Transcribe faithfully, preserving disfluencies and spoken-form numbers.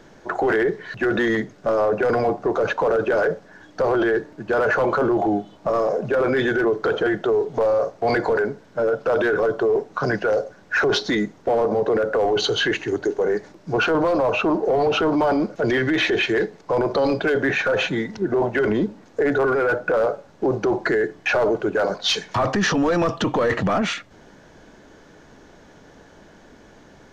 করে যদি জনমত প্রকাশ করা যায় তাহলে যারা সংখ্যালঘু যারা নিজেদের অত্যাচারিত বা মনে করেন তাদের হয়তো খানিকটা স্বস্তি পাওয়ার মতন একটা অবস্থা সৃষ্টি হতে পারে। মুসলমান অমুসলমান নির্বিশেষে গণতন্ত্রে বিশ্বাসী লোকজনই এই ধরনের একটা উদ্যোগকে স্বাগত জানাচ্ছে। হাতে সময় মাত্র কয়েক মাস।